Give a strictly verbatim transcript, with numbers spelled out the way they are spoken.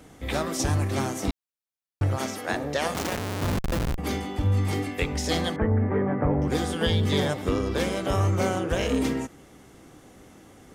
Come Santa Claus, Santa Claus ran down fixing and fixing an oldest reindeer, pulling on the reins.